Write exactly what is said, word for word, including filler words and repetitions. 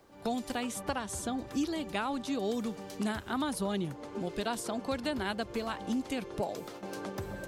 contra a extração ilegal de ouro na Amazônia, uma operação coordenada pela Interpol.